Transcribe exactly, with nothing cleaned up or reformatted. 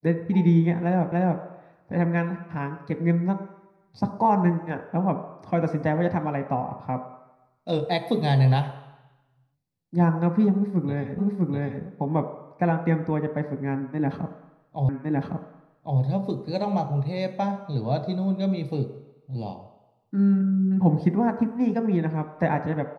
เรียนที่ดีๆเงี้ยแล้วแบบแล้วแบบไปทำงานหาเก็บเงินสักสักก้อนหนึ่งอ่ะแล้วแบบคอยตัดสินใจว่าจะทำอะไรต่อครับเออแอคฝึกงานยังนะยังครับพี่ยังไม่ฝึกเลยยังไม่ฝึกเลยผมแบบกำลังเตรียมตัวจะไปฝึกงานนี่แหละครับอ๋อนี่แหละครับอ๋อถ้าฝึกก็ต้องมากรุงเทพปะหรือว่าที่นู่นก็มีฝึกหรออืมผมคิดว่าที่นี่ก็มีนะครับแต่อาจจะแบบ